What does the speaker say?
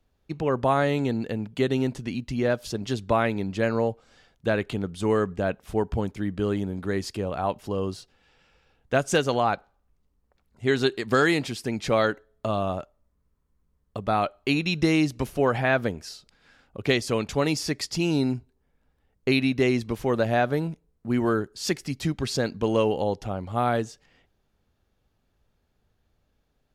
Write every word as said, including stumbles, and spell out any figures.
people are buying and, and getting into the E T Fs and just buying in general, that it can absorb that four point three billion dollars in Grayscale outflows. That says a lot. Here's a very interesting chart uh, about eighty days before halvings. Okay, so in twenty sixteen, eighty days before the halving, we were sixty-two percent below all-time highs.